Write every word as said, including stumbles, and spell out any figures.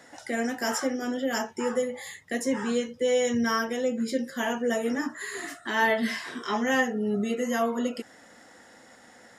কেননা কাছের মানুষের আত্মীয়দের কাছে বিয়েতে না গেলে ভীষণ খারাপ লাগে না। আর আমরা বিয়েতে যাবো বলে